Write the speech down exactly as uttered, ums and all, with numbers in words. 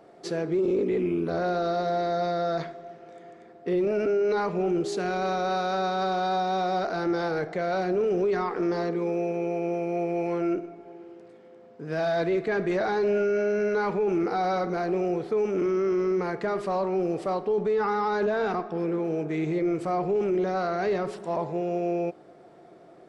سبيل الله إنهم ساء ما كانوا يعملون ذلك بأنهم آمنوا ثم كفروا فطبع على قلوبهم فهم لا يفقهون